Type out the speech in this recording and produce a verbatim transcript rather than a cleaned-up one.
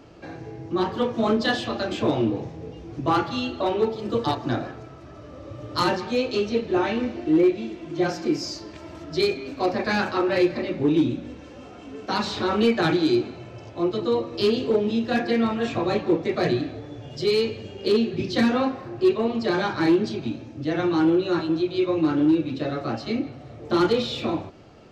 মাত্র পঞ্চাশ শতাংশ অঙ্গ, বাকি অঙ্গ কিন্তু আপনারা। আজকে এই যে ব্লাইন্ড লেডি জাস্টিস যে কথাটা আমরা এখানে বলি, তার সামনে দাঁড়িয়ে অন্তত এই অঙ্গীকার যেন আমরা সবাই করতে পারি যে এই বিচারক এবং যারা আইনজীবী, যারা মাননীয় আইনজীবী এবং মাননীয় বিচারক আছেন, তাদের